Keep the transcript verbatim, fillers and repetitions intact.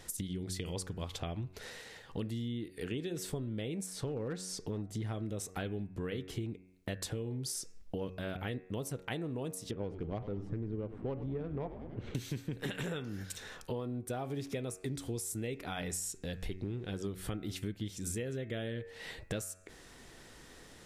die Jungs hier rausgebracht haben. Und die Rede ist von Main Source und die haben das Album Breaking Atoms äh, neunzehnhunderteinundneunzig rausgebracht. Also das haben wir sogar vor dir noch. Und da würde ich gerne das Intro Snake Eyes äh, picken. Also fand ich wirklich sehr, sehr geil. Das